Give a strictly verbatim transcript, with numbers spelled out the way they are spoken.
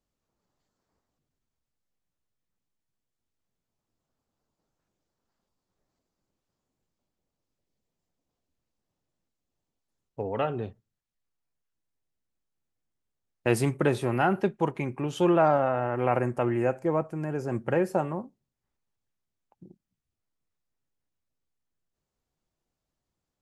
Órale. Es impresionante porque incluso la, la rentabilidad que va a tener esa empresa, ¿no?